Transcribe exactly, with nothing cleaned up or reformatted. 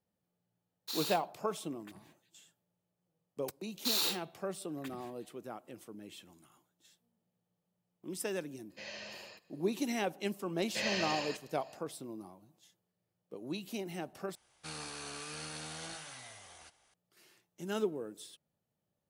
without personal knowledge. But we can't have personal knowledge without informational knowledge. Let me say that again. We can have informational knowledge without personal knowledge, but we can't have personal. In other words,